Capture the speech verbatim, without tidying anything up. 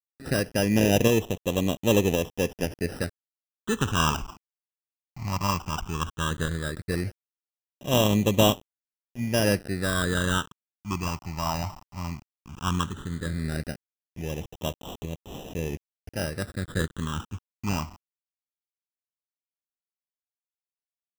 käy meidän roustattavana valokuvauspodcastissa. Kuka sä olet? Mä raustaat kuulostaa oikein hyvältä kyllä. Oon tota välikuvaaja ja videokuvaaja. Oon ammatikseni tehnyt näitä vuodesta kaksituhattaseitsemän asti. Joo.